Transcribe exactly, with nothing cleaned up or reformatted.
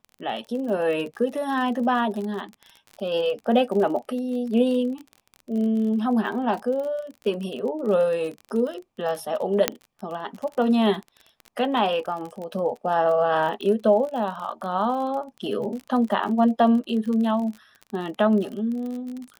lại kiếm người cưới thứ hai, thứ ba chẳng hạn. Thì có đây cũng là một cái duyên. Uhm, không hẳn là cứ tìm hiểu rồi cưới là sẽ ổn định hoặc là hạnh phúc đâu nha. Cái này còn phụ thuộc vào uh, yếu tố là họ có kiểu thông cảm, quan tâm, yêu thương nhau uh, trong những